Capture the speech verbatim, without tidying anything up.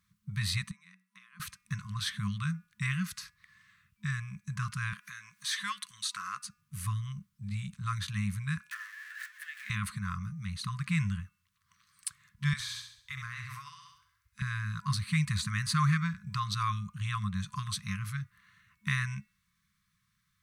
bezittingen erft en alle schulden erft. En dat er een schuld ontstaat van die langslevende erfgenamen, meestal de kinderen. Dus in mijn geval, uh, als ik geen testament zou hebben, dan zou Rianne dus alles erven. En